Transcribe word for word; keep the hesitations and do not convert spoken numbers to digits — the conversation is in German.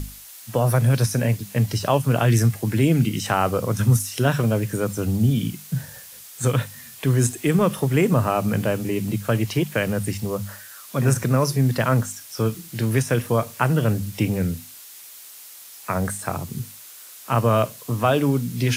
boah, wann hört das denn eigentlich endlich auf mit all diesen Problemen, die ich habe? Und da musste ich lachen und da habe ich gesagt, so nie. So, du wirst immer Probleme haben in deinem Leben. Die Qualität verändert sich nur. Und das ist genauso wie mit der Angst. So, du wirst halt vor anderen Dingen Angst haben. Aber weil du dir